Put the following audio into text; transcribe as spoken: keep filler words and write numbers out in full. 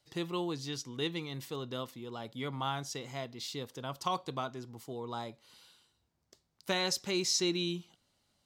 Pivotal was just living in Philadelphia. Like, your mindset had to shift. And I've talked about this before. Like, fast-paced city,